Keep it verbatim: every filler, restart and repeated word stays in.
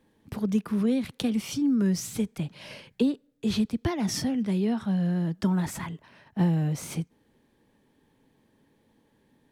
pour découvrir quel film c'était. Et, et j'étais pas la seule d'ailleurs euh, dans la salle. Euh, c'est